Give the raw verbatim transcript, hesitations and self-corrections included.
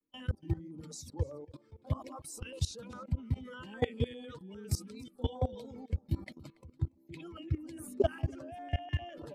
in a swirl of obsession, I helplessly fall, feeling this guy's red,